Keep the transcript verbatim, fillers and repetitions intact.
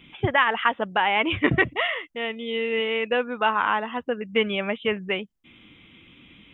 ده على حسب بقى يعني. يعني ده بيبقى على حسب الدنيا ماشية ازاي.